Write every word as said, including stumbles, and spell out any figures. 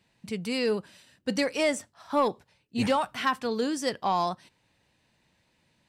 to do, but there is hope. You yeah. don't have to lose it all.